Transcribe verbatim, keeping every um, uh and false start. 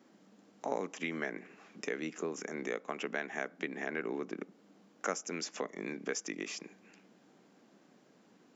All three men, their vehicles and their contraband have been handed over to the customs for investigation.